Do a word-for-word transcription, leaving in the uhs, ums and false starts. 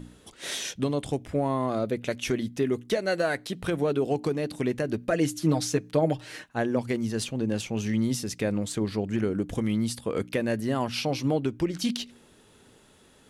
Dans notre point avec l'actualité, le Canada qui prévoit de reconnaître l'État de Palestine en septembre à l'Organisation des Nations Unies. C'est ce qu'a annoncé aujourd'hui le, le Premier ministre canadien. Un changement de politique